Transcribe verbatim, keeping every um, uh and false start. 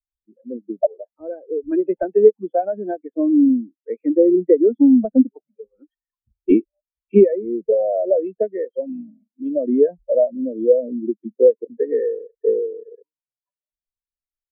del grupo, ¿verdad? Ahora, eh, manifestantes de Cruzada Nacional, que son eh, gente del interior, son bastante poquitos, ¿verdad? Sí, y ahí está a la vista que son minorías, para minorías un grupito de gente que eh,